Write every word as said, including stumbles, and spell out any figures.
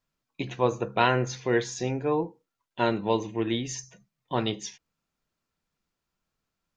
It was the band's first single and was released on its